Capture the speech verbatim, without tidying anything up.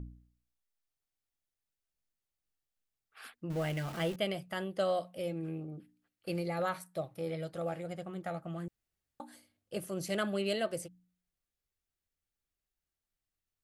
Bueno, ahí tenés tanto em, en el Abasto, que era el otro barrio que te comentaba, como en, eh, funciona muy bien lo que se